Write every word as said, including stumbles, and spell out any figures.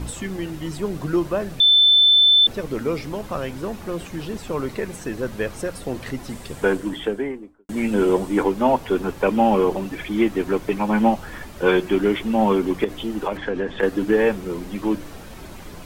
assume une vision globale en matière de logement, par exemple, un sujet sur lequel ses adversaires sont critiques. Ben, vous le savez, les communes environnantes, notamment euh, Ronde-du-Fliers, développent énormément euh, de logements euh, locatifs grâce à la C A deux B M euh, au niveau